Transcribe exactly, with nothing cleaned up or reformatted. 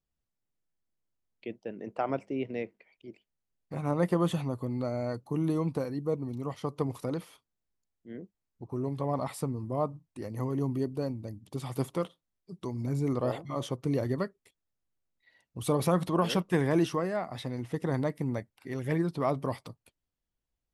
جدا. انت عملت ايه هناك؟ احكي لي. احنا هناك يا باشا، احنا كنا كل يوم تقريبا بنروح شط مختلف، مم. وكلهم طبعا احسن من بعض. يعني هو اليوم بيبدأ انك بتصحى تفطر، تقوم نازل رايح اه. بقى الشط اللي يعجبك. وصراحة بس انا كنت بروح تمام. شط الغالي شوية، عشان الفكرة هناك انك الغالي ده تبقى قاعد براحتك.